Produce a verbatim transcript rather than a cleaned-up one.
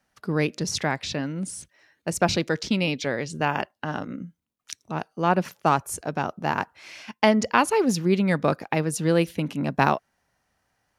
great distractions, especially for teenagers, that um, a lot of thoughts about that. And as I was reading your book, I was really thinking about